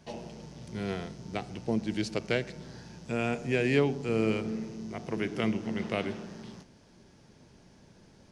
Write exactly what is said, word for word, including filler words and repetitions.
uh, da, do ponto de vista técnico. Uh, e aí eu, uh, aproveitando o comentário